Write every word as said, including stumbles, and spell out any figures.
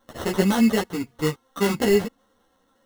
Se demande a tutti, comprese